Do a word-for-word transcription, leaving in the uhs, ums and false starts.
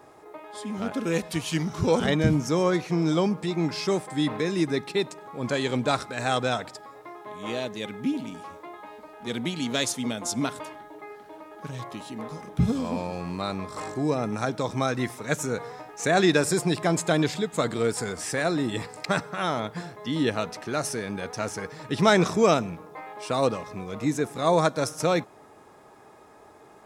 Sie hat Rettich im Korb. Einen solchen lumpigen Schuft wie Billy the Kid unter ihrem Dach beherbergt. Ja, der Billy. Der Billy weiß, wie man's macht. Rettich im Korb. Oh Mann, Juan, halt doch mal die Fresse. Sally, das ist nicht ganz deine Schlüpfergröße. Sally, haha, die hat Klasse in der Tasse. Ich meine, Juan, schau doch nur, diese Frau hat das Zeug...